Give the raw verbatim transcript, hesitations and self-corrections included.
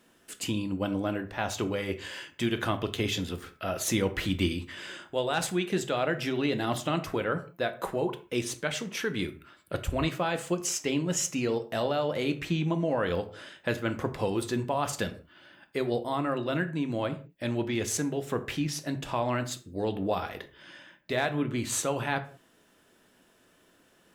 fifteen when Leonard passed away due to complications of uh, C O P D. Well, last week, his daughter, Julie, announced on Twitter that, quote, a special tribute, a twenty-five foot stainless steel L L A P memorial has been proposed in Boston. It will honor Leonard Nimoy and will be a symbol for peace and tolerance worldwide. Dad would be so happy